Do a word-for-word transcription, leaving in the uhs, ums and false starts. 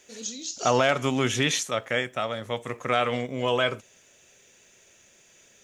Logista? Alerdo logista, ok, está bem, vou procurar um, um alerdo.